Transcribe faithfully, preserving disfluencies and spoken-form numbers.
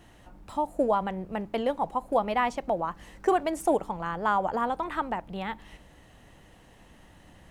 พ่อครัวมันมันเป็นเรื่องของพ่อครัวไม่ได้ใช่ป่าววะคือมันเป็นสูตรของร้านเราอะร้านเราต้องทำแบบนี้